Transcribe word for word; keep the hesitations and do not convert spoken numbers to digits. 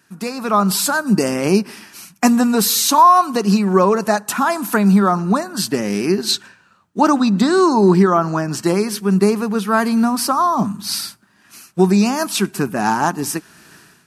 David on Sunday, and then the psalm that he wrote at that time frame here on Wednesdays. What do we do here on Wednesdays when David was writing no psalms? Well, the answer to that is that